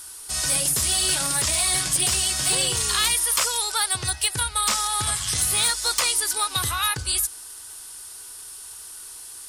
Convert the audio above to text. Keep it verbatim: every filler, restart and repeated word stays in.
They see on M T V. Ice is cool, but I'm looking for more. Simple things is what my heart beats.